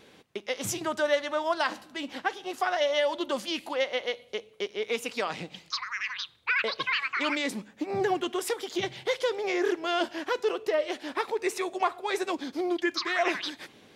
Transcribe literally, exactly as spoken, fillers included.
Sim, doutor, olá, tudo bem? Aqui quem fala é o Ludovico, é, é, é, é, esse aqui, ó. É, eu mesmo. Não, doutor, sabe o que, que é? É que a minha irmã, a Doroteia, aconteceu alguma coisa no, no dedo dela.